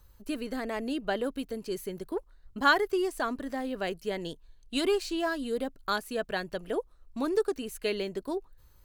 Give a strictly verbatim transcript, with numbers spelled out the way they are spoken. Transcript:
వైద్య విధానాన్ని బలోపేతం చేసేందుకు భారతీయ సంప్రదాయ వైద్యాన్ని యురేషియా యూరప్ ఆసియా ప్రాంతంలో ముందుకు తీసుకెళ్లేందుకు